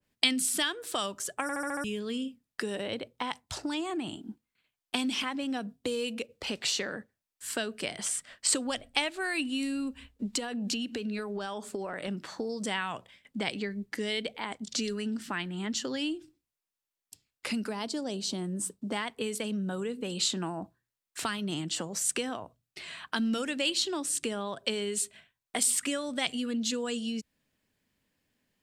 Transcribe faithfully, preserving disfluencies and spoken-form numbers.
And some folks are really good at planning and having a big picture focus. So whatever you dug deep in your well for and pulled out that you're good at doing financially, congratulations, that is a motivational financial skill. A motivational skill is a skill that you enjoy using.